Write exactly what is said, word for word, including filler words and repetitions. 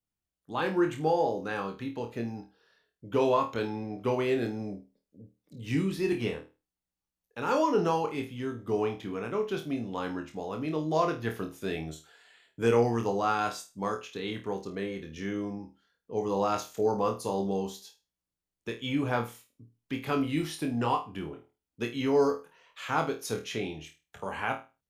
Lime Ridge Mall now, people can go up and go in and use it again. And I want to know if you're going to, and I don't just mean Lime Ridge Mall, I mean a lot of different things that over the last March to April to May to June, over the last four months almost, that you have become used to not doing, that your habits have changed. Perhaps